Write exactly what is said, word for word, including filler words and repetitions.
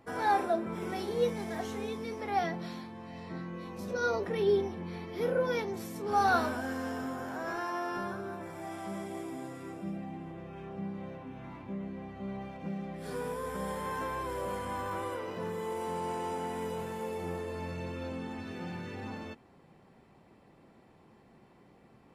Перла України нашої не мре. Слава Україні! Героям слава!